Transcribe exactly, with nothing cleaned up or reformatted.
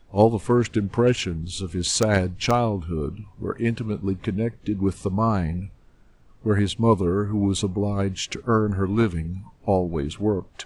All the first impressions of his sad childhood were intimately connected with the mine, where his mother, who was obliged to earn her living, always worked.